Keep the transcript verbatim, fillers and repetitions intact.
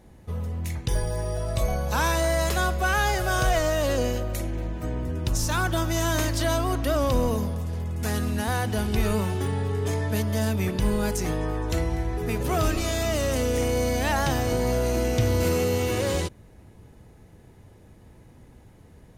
Aye na pai mae sound of me ajaudo menadam yo menyami muati mi broni